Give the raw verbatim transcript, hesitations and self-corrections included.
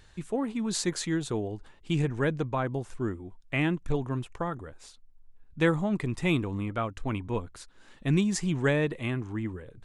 Before he was six years old, he had read the Bible through and Pilgrim's Progress. Their home contained only about twenty books, and these he read and reread.